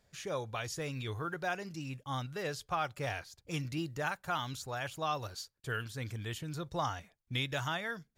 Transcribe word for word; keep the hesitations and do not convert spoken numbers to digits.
show by saying you heard about Indeed on this podcast. Indeed.com slash lawless. Terms and conditions apply. Need to hire?